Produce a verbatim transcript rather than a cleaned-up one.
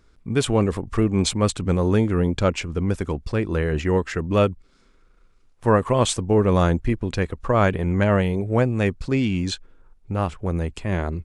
This wonderful prudence must have been a lingering touch of the mythical plate layer's Yorkshire blood, for across the borderline people take a pride in marrying when they please, not when they can.